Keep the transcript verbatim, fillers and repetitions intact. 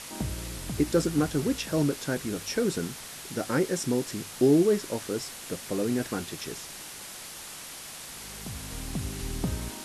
It doesn't matter which helmet type you have chosen, the I S Multi always offers the following advantages.